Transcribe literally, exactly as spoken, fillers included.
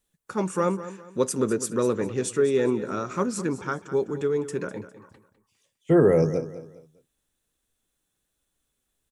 come from, what's some of its relevant history, and uh, how does it impact what we're doing today? Sure. Uh, the,